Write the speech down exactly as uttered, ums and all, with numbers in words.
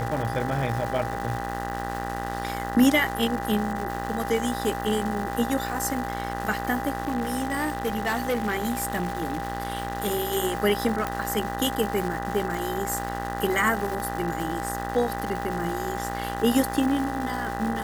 conocer más esa parte, pues. Mira, en, en, como te dije, en, ellos hacen bastantes comidas derivadas del maíz también. Eh, por ejemplo, hacen queques de, ma de maíz, helados de maíz, postres de maíz. Ellos tienen una, una